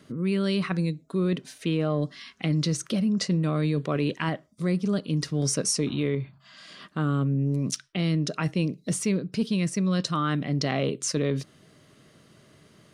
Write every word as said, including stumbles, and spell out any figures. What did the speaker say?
really having a good feel and just getting to know your body at regular intervals that suit you. Um, and I think a sim- picking a similar time and date sort of